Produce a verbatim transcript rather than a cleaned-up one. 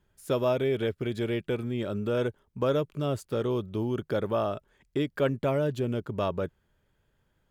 સવારે રેફ્રિજરેટરની અંદર બરફના સ્તરો દૂર કરવા એ કંટાળાજનક બાબત